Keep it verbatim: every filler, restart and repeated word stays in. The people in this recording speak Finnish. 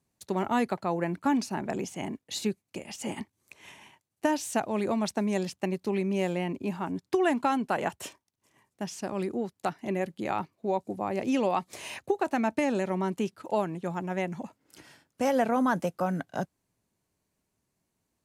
tuvan aikakauden kansainväliseen sykkeeseen. Tässä oli omasta mielestäni tuli mieleen ihan tulenkantajat. Tässä oli uutta energiaa, huokuvaa ja iloa. Kuka tämä Pelle Romantik on, Johanna Venho? Pelle Romantik on